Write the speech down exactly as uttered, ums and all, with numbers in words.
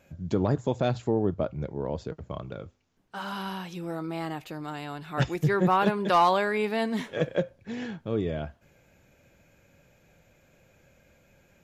delightful fast forward button that we're all so fond of. Ah, you were a man after my own heart. With your bottom dollar even? Oh, yeah.